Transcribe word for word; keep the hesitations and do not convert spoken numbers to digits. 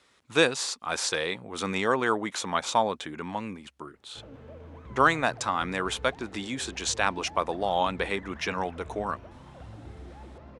This, I say, was in the earlier weeks of my solitude among these brutes. During that time, they respected the usage established by the law and behaved with general decorum.